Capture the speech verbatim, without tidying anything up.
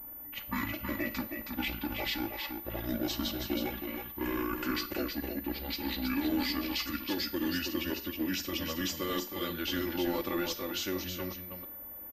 Escriptors, periodistes i articulistes, analistes, podem llegir-lo a través dels seus